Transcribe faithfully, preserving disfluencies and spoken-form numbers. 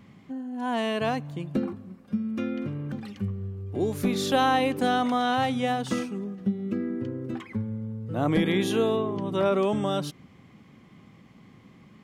Αεράκι, που φυσάει τα μαλλιά σου, να μυρίζω τα αρώμα σου.